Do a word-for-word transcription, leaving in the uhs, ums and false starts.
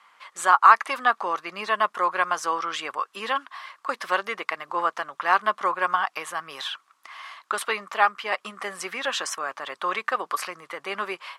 за активна координирана програма за оружје во Иран, кој тврди дека неговата нуклеарна програма е за мир. Господин Трамп ја интензивираше својата реторика во последните денови